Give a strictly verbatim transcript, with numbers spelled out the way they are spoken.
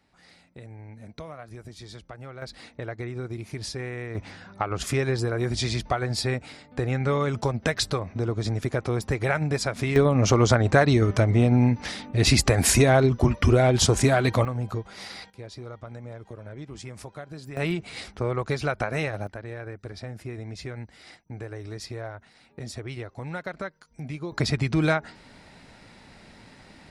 En, en todas las diócesis españolas. Él ha querido dirigirse a los fieles de la diócesis hispalense teniendo el contexto de lo que significa todo este gran desafío, no solo sanitario, también existencial, cultural, social, económico, que ha sido la pandemia del coronavirus, y enfocar desde ahí todo lo que es la tarea, la tarea de presencia y de misión de la Iglesia en Sevilla, con una carta, digo, que se titula